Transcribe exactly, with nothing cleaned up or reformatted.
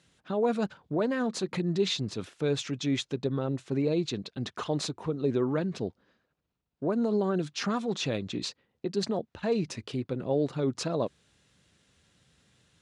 However, when outer conditions have first reduced the demand for the agent and consequently the rental, when the line of travel changes, it does not pay to keep an old hotel up.